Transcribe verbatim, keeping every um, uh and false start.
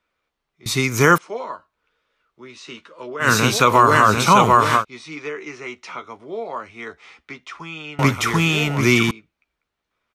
You see, therefore, we seek awareness seek of our awareness heart's of our heart. You see, there is a tug of war here between between the